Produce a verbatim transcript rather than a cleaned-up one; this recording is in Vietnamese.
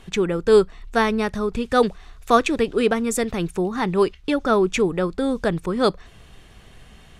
chủ đầu tư và nhà thầu thi công, Phó Chủ tịch Ủy ban nhân dân thành phố Hà Nội yêu cầu chủ đầu tư cần phối hợp